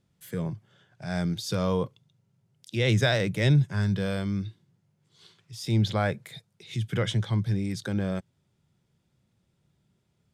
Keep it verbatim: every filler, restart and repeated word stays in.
film. Um, so yeah, he's at it again, and um, it seems like his production company is gonna